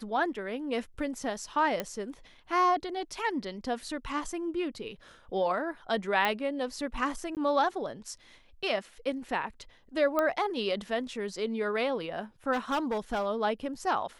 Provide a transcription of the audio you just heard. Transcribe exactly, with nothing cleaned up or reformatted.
wondering if Princess Hyacinth had an attendant of surpassing beauty, or a dragon of surpassing malevolence, if, in fact, there were any adventures in Euralia for a humble fellow like himself.